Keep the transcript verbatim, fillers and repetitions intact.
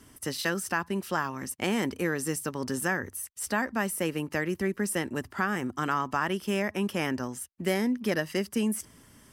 to show-stopping flowers and irresistible desserts. Start by saving thirty-three percent with Prime on all body care and candles. Then get a fifteen